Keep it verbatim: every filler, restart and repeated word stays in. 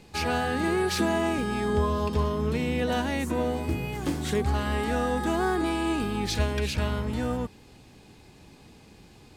山水我梦里来过，水畔有个你，山上有